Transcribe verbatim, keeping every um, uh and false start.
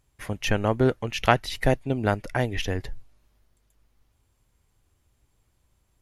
von Tschernobyl und Streitigkeiten im Land eingestellt.